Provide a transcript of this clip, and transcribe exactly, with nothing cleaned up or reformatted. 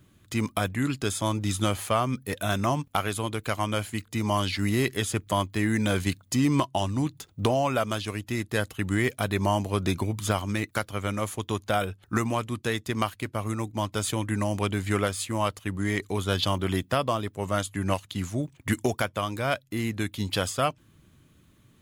Victimes adultes, cent dix-neuf femmes et un homme, à raison de quarante-neuf victimes en juillet et soixante et une victimes en août, dont la majorité était attribuée à des membres des groupes armés, quatre-vingt-neuf au total. Le mois d'août a été marqué par une augmentation du nombre de violations attribuées aux agents de l'État dans les provinces du Nord Kivu, du Haut-Katanga et de Kinshasa.